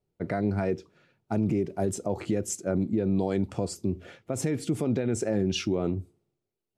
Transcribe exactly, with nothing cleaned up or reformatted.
Vergangenheit angeht, als auch jetzt ähm, ihren neuen Posten. Was hältst du von Dennis Allen, Schuhan?